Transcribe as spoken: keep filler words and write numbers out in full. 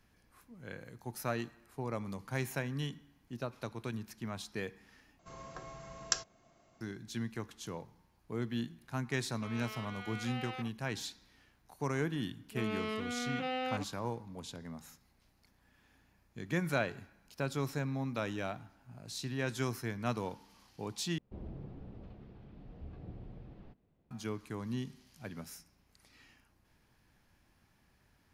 国際フォーラムの開催に至ったことにつきまして、事務局長および関係者の皆様のご尽力に対し、心より敬意を表し、感謝を申し上げます。現在、北朝鮮問題やシリア情勢など、地域状況にあります。